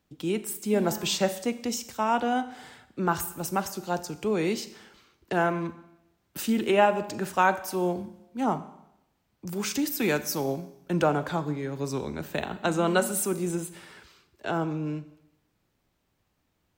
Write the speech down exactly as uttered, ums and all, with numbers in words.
Wie geht's dir und was beschäftigt dich gerade? Machst, was machst du gerade so durch? Ähm, viel eher wird gefragt so, ja, wo stehst du jetzt so in deiner Karriere so ungefähr? Also und das ist so dieses, ähm,